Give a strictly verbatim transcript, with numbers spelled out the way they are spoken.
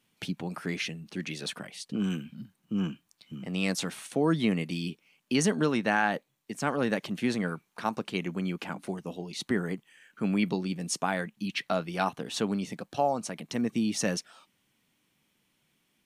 people in creation through Jesus Christ. Mm-hmm. Mm-hmm. And the answer for unity isn't really that, it's not really that confusing or complicated when you account for the Holy Spirit, whom we believe inspired each of the authors. So when you think of Paul in Second Timothy, he says,